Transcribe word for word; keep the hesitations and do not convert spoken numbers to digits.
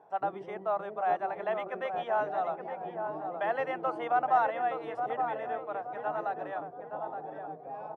ਸਾਡਾ ਵਿਸ਼ੇਸ਼ ਤੌਰ 'ਤੇ ਭਰਾਇਆ ਚੱਲ ਗਿਆ। ਲੈ ਵੀ ਕਿਤੇ ਕੀ ਹਾਲ ਚਾਲ ਆ? ਪਹਿਲੇ ਦਿਨ ਤੋਂ ਸੇਵਾ ਨਿਭਾ ਰਹੇ ਹੋ ਇਸ ਖੇਡ ਮੇਲੇ ਦੇ ਉੱਪਰ, ਕਿੱਦਾਂ ਦਾ ਲੱਗ ਰਿਹਾ? ਕਿੱਦਾਂ ਦਾ ਲੱਗ ਰਿਹਾ?